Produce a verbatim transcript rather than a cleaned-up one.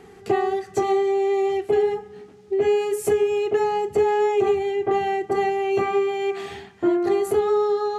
Quartier veut laisser batailler, batailler à présent.